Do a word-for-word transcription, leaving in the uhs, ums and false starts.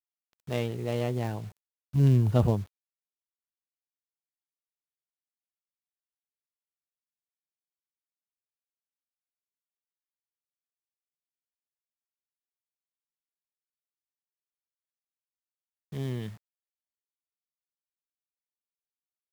ในระยะยาว อืม ครับผม อืม